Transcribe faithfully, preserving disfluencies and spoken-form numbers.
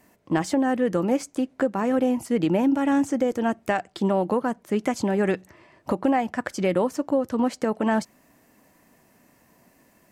ナショナルドメスティックバイオレンスリメンバランスデーとなった昨日ごがつついたちの夜、国内各地でろうそくを灯して行う